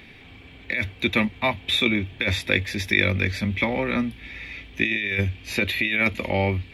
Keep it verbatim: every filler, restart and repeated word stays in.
ett av de absolut bästa existerande exemplaren. Det är certifierat av